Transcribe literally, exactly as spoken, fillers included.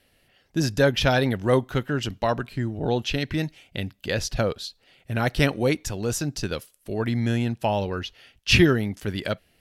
This is Doug Scheiding of Rogue Cookers and Barbecue World Champion and guest host. And I can't wait to listen to the forty million followers cheering for the up.